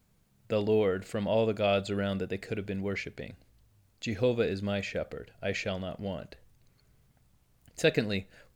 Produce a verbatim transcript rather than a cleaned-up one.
the Lord from all the gods around that they could have been worshiping. Jehovah is my shepherd, I shall not want. Secondly,